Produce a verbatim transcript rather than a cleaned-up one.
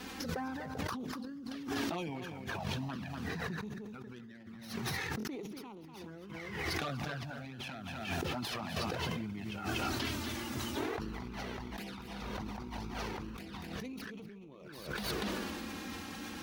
Oh, you're come on. It's a challenge, bro. It's got definitely a challenge. That's right, definitely a challenge. Things could have been worse.